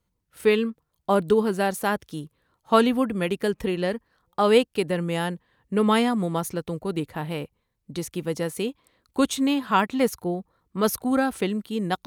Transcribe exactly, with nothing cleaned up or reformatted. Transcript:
film और दो हज़ार सात की हॉलीवुड मेडिकल थ्रिलर अवेक के दरमियान नुमायाँ मुमासलतों को देखा है, जिसकी वजह से कुछ ने हार्टलेस को मज़कूरा फ़िल्म की नक़्ल